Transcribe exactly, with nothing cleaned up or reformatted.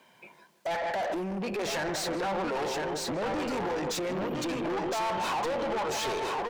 একটা ইন্ডিকেশন, সেটা হলো মোদিজি বলছেন যে গোটা ভারতবর্ষে